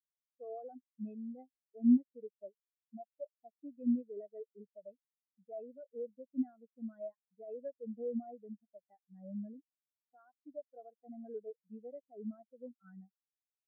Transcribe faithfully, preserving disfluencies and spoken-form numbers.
ചോളം, നെല്ല്, എണ്ണക്കുരുക്കൾ, മറ്റ് സസ്യജന്യ വിളകൾ ഉൾപ്പെടെ ജൈവ ഊർജത്തിനാവശ്യമായ ജൈവപിണ്ഡവുമായി ബന്ധപ്പെട്ട നയങ്ങളും കാർഷിക പ്രവർത്തനങ്ങളുടെ വിവര കൈമാറ്റവും ആണ്